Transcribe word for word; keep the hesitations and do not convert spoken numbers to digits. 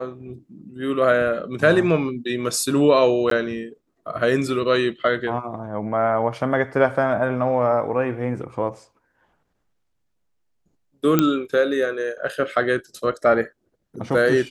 بيقولوا متهيألي اه هم بيمثلوه او يعني هينزل قريب حاجه كده. اه هما وهشام ماجد طلع فعلا قال ان هو قريب هينزل خلاص. دول متهيألي يعني اخر حاجات اتفرجت عليها. ما انت ايه؟ شفتش